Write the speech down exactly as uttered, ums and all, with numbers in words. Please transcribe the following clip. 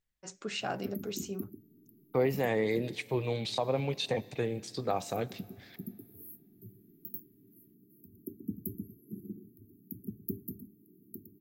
mais puxado ainda por cima. Pois é, ele, tipo, não sobra muito tempo pra gente estudar, sabe?